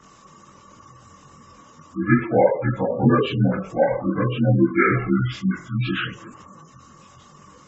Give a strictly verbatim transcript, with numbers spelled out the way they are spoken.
Le détroit étant relativement étroit, le bâtiment de guerre réussit plus ses chantiers.